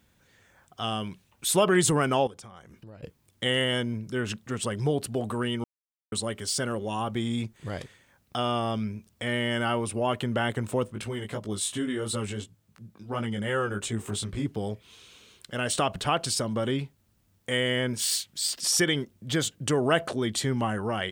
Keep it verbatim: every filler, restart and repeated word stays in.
Um, celebrities are in all the time. Right. And there's there's like multiple green. There's like a center lobby. Right. Um, and I was walking back and forth between a couple of studios. I was just running an errand or two for some people. And I stopped to talk to somebody. And s- sitting just directly to my right